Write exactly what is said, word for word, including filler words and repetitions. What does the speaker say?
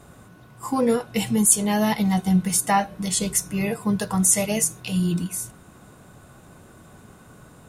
Juno es mencionada en La Tempestad de Shakespeare junto con Ceres e Iris.